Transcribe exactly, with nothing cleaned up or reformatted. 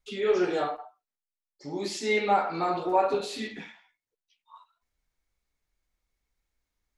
Je viens pousser ma main droite au-dessus.